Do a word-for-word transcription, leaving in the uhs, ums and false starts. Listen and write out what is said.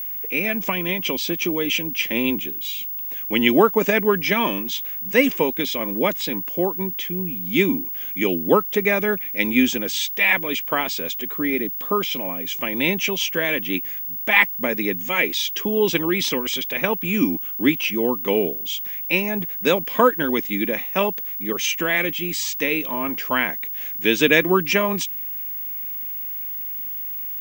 and financial situation changes. When you work with Edward Jones, they focus on what's important to you. You'll work together and use an established process to create a personalized financial strategy backed by the advice, tools, and resources to help you reach your goals. And they'll partner with you to help your strategy stay on track. Visit Edward Jones.